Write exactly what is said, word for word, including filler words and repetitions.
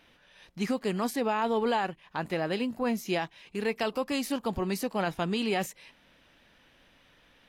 Dijo que no se va a doblar ante la delincuencia y recalcó que hizo el compromiso con las familias